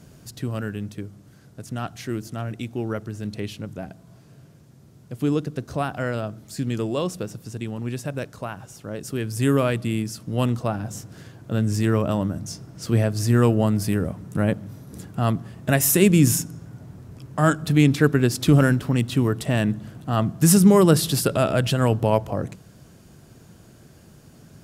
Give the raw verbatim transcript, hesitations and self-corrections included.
is two hundred two. That's not true. It's not an equal representation of that. If we look at the class, or uh, excuse me, the low specificity one, we just have that class, right? So we have zero I Ds, one class, and then zero elements. So we have zero, one, zero, right? Um, and I say these aren't to be interpreted as two hundred twenty-two or ten. Um, this is more or less just a, a general ballpark.